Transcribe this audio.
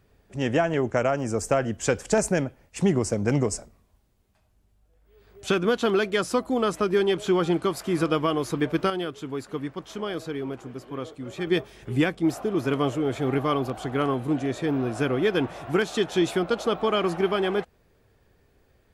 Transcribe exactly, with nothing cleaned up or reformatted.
Gniewianie ukarani zostali przedwczesnym śmigusem dyngusem. Przed meczem Legia Sokół na stadionie przy Łazienkowskiej zadawano sobie pytania, czy wojskowi podtrzymają serię meczu bez porażki u siebie, w jakim stylu zrewanżują się rywalom za przegraną w rundzie jesiennej zero jeden, wreszcie czy świąteczna pora rozgrywania meczu